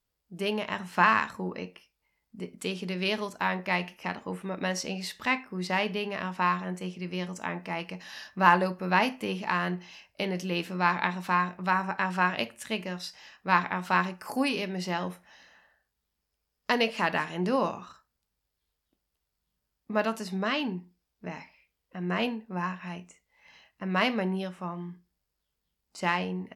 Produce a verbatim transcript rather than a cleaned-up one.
dingen ervaar. Hoe ik de, tegen de wereld aankijk. Ik ga erover met mensen in gesprek. Hoe zij dingen ervaren en tegen de wereld aankijken. Waar lopen wij tegenaan in het leven? Waar ervaar, waar ervaar ik triggers? Waar ervaar ik groei in mezelf? En ik ga daarin door. Maar dat is mijn weg. En mijn waarheid. En mijn manier van zijn